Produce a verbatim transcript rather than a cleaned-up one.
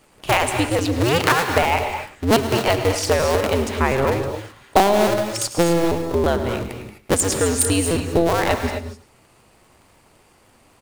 cast because we are back with the episode entitled Old School Loving. This is from season four, episode